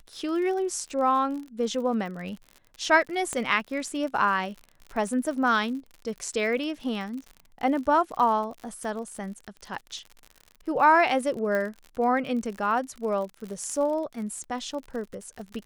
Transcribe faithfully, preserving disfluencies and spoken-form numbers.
peculiarly strong visual memory, sharpness and accuracy of eye, presence of mind, dexterity of hand, and above all, a subtle sense of touch, who are, as it were, born into God's world for the sole and special purpose of